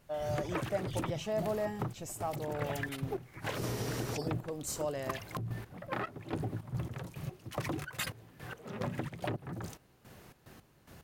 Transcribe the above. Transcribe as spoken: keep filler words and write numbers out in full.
eh, il tempo piacevole, c'è stato um, comunque un sole